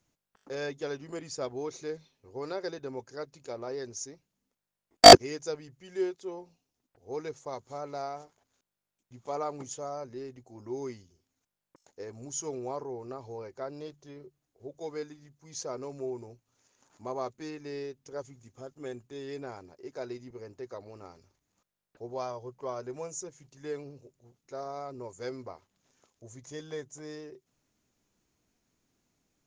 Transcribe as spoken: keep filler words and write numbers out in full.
Eh ke a le dumedisa bohle. Rona re le Democratic Alliance re etsa boipiletso ho lefapha la dipalangwisa le dikoloi eh mmusong wa rona hore ka nnete ho kobe le dipuisano mono mabapi le traffic department enana e ka le dibrente ka monana hoba ho tloha lemong se fetileng tla November ho fihlelletse